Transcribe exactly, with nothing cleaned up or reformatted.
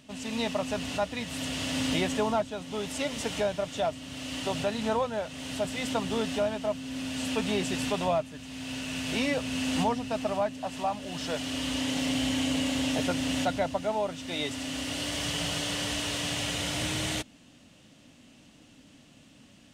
Сильнее процентов на тридцать. И если у нас сейчас дует семьдесят километров в час, то в долине Роны со свистом дует километров сто десять — сто двадцать. И может оторвать ослам уши. Это такая поговорочка есть.